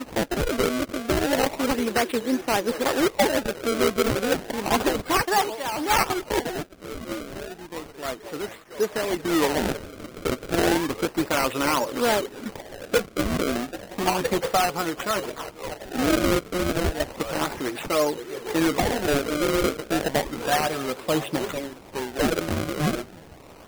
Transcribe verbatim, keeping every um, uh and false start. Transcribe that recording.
اللي back is inside. That's what we said. So this this L E D will perform the fifty thousand hours. Right. It only takes five hundred charges. Capacity. So in the think about the battery replacement.